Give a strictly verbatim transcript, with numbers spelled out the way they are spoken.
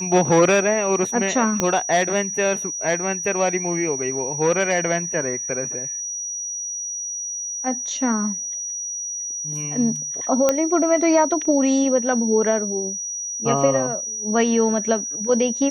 वो हॉरर है और उसमें अच्छा। थोड़ा एडवेंचर एडवेंचर वाली मूवी हो गई, वो हॉरर एडवेंचर है एक तरह से। अच्छा। हम्म। हॉलीवुड में तो या तो पूरी मतलब हॉरर हो, या फिर हाँ। अ, वही हो, मतलब वो देखी